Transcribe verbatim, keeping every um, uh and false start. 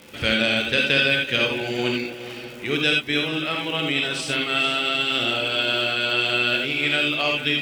فلا تتذكرون يدبر الأمر من السماء إلى الأرض